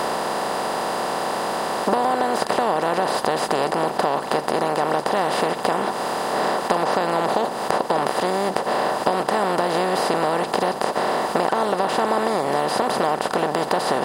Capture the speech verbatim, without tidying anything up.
Barnens klara röster steg mot taket i den gamla träkyrkan. De sjöng om hopp, om frid, om tända ljus i mörkret med allvarsamma miner som snart skulle bytas ut